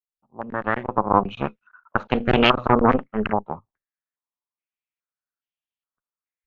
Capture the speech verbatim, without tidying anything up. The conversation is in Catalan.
L'embaràs de bronze, els campionats del món en ruta.